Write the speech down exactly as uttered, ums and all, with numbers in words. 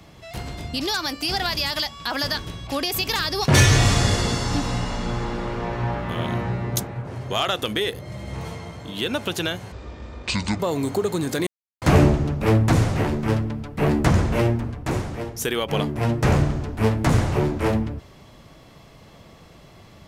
இன்னும் அவன் தீவிரவாதி ஆகல, அவ்வளவுதான். கூடிய சீக்கிரம் அதுவும். வாடா தம்பி, என்ன பிரச்சனை? உங்க கூட கொஞ்சம் தனி. சரி வா போலாம்.